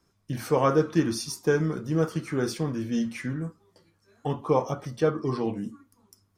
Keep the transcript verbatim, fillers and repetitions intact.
Il fera adapter le système d'immatriculation des véhicules, encore applicable aujourd'hui.